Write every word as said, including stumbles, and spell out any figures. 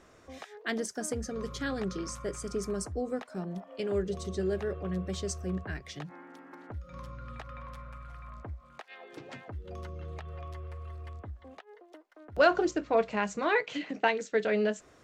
and discussing some of the challenges that cities must overcome in order to deliver on ambitious climate action. Welcome to the podcast, Mark. Thanks for joining us.